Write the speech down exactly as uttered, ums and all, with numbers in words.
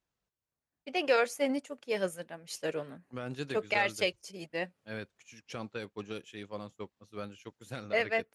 Bir de görselini çok iyi hazırlamışlar onun. Bence de Çok güzeldi. gerçekçiydi. Evet, küçücük çantaya koca şeyi falan sokması bence çok güzeldi Evet. hareket.